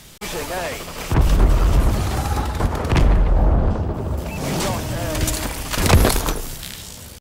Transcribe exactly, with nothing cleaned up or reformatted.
Losing A.